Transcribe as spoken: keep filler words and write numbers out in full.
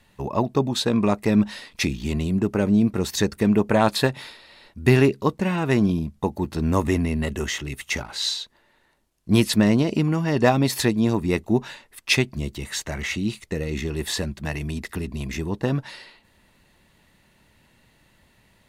autobusem, vlakem či jiným dopravním prostředkem do práce, byli otrávení, pokud noviny nedošly včas. Nicméně i mnohé dámy středního věku, včetně těch starších, které žili v Saint Mary Mead klidným životem,